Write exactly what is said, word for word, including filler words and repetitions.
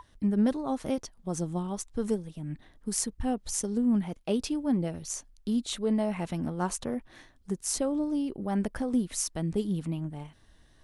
In the middle of it was a vast pavilion, whose superb saloon had eighty windows, each window having a lustre, lit solely when the Caliph spent the evening there.